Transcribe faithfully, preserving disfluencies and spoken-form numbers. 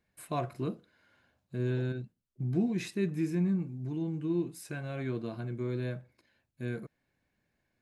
farklı. Ee, Bu işte dizinin bulunduğu senaryoda hani böyle e,